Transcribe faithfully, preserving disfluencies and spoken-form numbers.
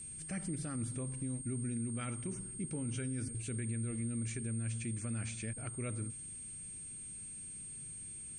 W takim samym stopniu Lublin-Lubartów i połączenie z przebiegiem drogi numer siedemnaście i dwanaście. Akurat